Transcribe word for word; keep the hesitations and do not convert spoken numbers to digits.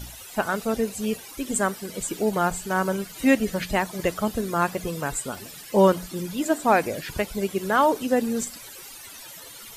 verantwortet sie die gesamten S E O-Maßnahmen für die Verstärkung der Content-Marketing-Maßnahmen. Und in dieser Folge sprechen wir genau über News